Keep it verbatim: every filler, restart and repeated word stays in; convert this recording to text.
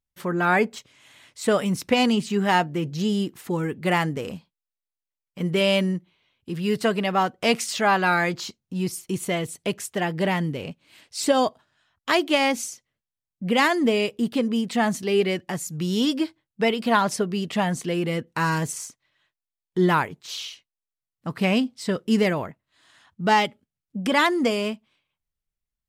for large. So in Spanish, you have the G for grande. And then if you're talking about extra large, you, it says extra grande. So I guess grande, it can be translated as big, but it can also be translated as large. Okay? So either or. But grande